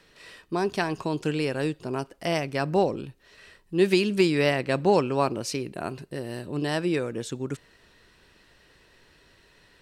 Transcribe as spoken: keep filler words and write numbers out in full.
Man kan kontrollera utan att äga boll. Nu vill vi ju äga boll å andra sidan. Och när vi gör det så går det